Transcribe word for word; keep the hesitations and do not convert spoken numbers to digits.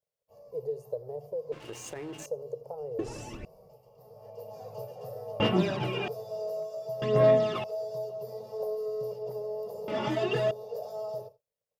It is the method of the saints and the pious.